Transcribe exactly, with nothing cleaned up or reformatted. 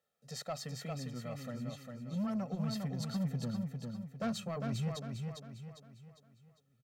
discussing, discussing feelings with our friends, our friends. We might not always feel as confident. confident. That's why we're here to